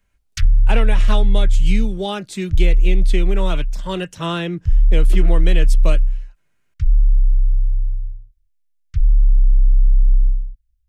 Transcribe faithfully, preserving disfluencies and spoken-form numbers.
I don't know how much you want to get into. We don't have a ton of time, you know, a few more minutes, but